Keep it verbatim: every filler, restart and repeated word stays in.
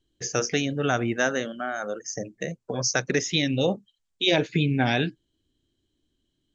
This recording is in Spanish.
Estás leyendo la vida de una adolescente, cómo está creciendo y al final